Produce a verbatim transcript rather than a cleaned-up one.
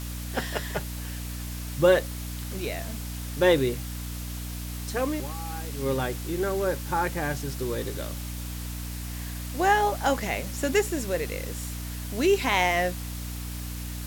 But yeah, baby, tell me why you were like, you know what, podcast is the way to go. Well, okay, so this is what it is. We have